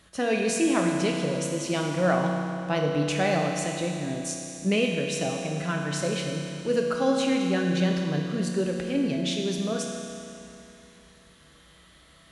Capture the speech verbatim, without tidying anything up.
So you see how ridiculous this young girl, by the betrayal of such ignorance, made herself in conversation with a cultured young gentleman whose good opinion she was most